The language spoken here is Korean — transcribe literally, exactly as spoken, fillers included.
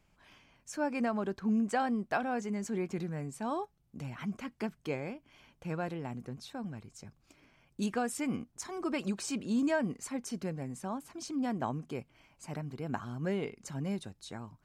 수화기 너머로 동전 떨어지는 소리를 들으면서 네, 안타깝게 대화를 나누던 추억 말이죠. 이것은 천구백육십이 년 설치되면서 삼십 년 넘게 사람들의 마음을 전해줬죠.